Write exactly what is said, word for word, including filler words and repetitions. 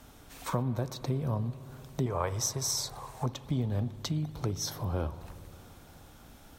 From that day on, the oasis would be an empty place for her.